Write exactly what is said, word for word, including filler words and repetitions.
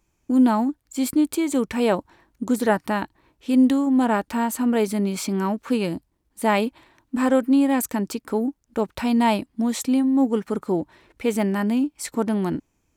उनाव जिस्निथि जौथाइयाव, गुजरातआ हिन्दू माराठा साम्रायजोनि सिङाव फैयो, जाय भारतनि राजखान्थिखौ दबथायनाय मुस्लिम मुगलफोरखौ फेजेन्नानै सिख'दोंमोन।